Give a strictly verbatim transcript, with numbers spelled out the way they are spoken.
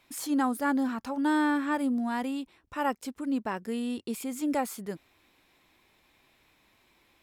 चिनआव जानो हाथावना हारिमुआरि फारागथिफोरनि बागै एसे जिंगा सिदों।